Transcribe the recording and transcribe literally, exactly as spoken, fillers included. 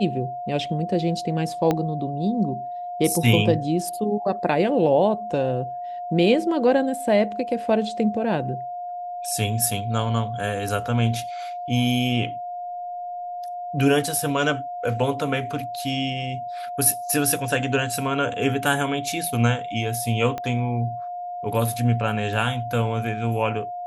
Eu acho que muita gente tem mais folga no domingo, e aí por conta Sim. disso a praia lota, mesmo agora nessa época que é fora de temporada. Sim, sim. Não, não, é exatamente. E durante a semana é bom também porque você- se você consegue durante a semana evitar realmente isso, né? E assim, eu tenho, eu gosto de me planejar, então às vezes eu olho